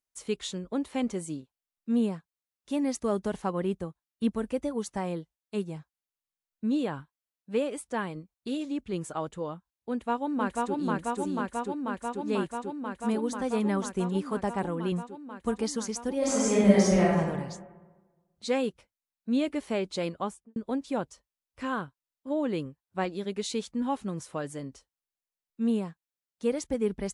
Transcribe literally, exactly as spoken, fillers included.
Fiction und Fantasy. Mia. ¿Quién es tu autor favorito, y por qué te gusta él, ella? Mia. Wer ist dein E-Lieblingsautor? Und warum magst du ihn? Me gusta Jane Austen y J K Rowling, porque sus historias se sienten esperanzadoras. Jake. Mir gefällt Jane Austen und J K Rowling, weil ihre Geschichten hoffnungsvoll sind. Mia. ¿Quieres pedir préstamo?